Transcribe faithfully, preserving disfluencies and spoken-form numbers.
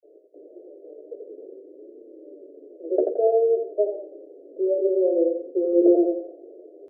Первая серия.